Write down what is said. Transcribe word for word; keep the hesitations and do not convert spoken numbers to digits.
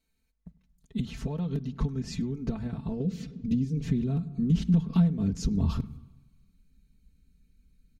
Ich fordere die Kommission daher auf, diesen Fehler nicht noch einmal zu machen.